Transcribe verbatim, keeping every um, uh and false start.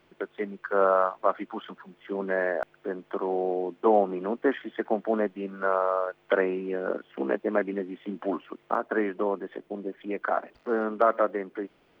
cetățenică va fi pus în funcțiune pentru două minute și se compune din uh, trei uh, sunete, mai bine zis impulsuri, da? treizeci și două de secunde fiecare. În data de întâi